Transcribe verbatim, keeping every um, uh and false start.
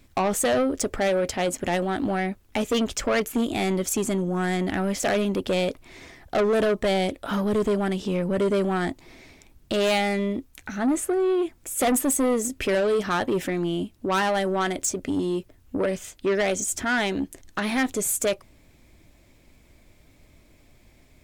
also to prioritize what I want more. I think towards the end of season one, I was starting to get a little bit, oh, what do they want to hear? What do they want? And honestly, since this is purely hobby for me, while I want it to be worth your guys' time, I have to stick